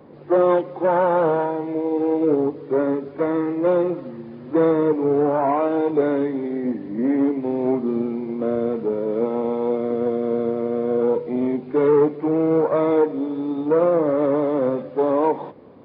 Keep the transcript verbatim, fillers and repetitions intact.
استقاموا تتنزل عليهم الملائكة ألا